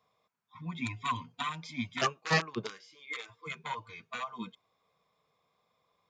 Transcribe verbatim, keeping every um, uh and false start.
胡锦凤当即将关露的心愿汇报给八路军。